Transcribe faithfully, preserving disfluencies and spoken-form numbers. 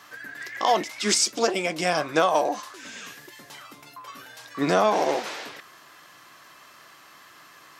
Oh, you're splitting again. No. No.